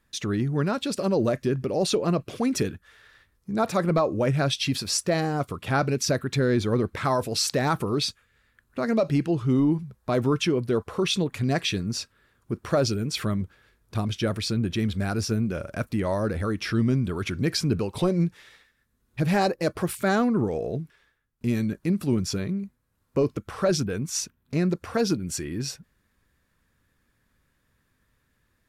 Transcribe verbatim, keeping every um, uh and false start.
history who are not just unelected, but also unappointed. You're not talking about White House chiefs of staff or cabinet secretaries or other powerful staffers. We're talking about people who, by virtue of their personal connections with presidents from Thomas Jefferson to James Madison to F D R to Harry Truman to Richard Nixon to Bill Clinton, have had a profound role in influencing both the presidents and the presidencies